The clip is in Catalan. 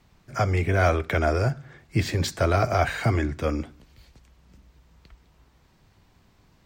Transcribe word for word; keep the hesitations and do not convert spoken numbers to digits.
Emigrà al Canadà i s'instal·là a Hamilton.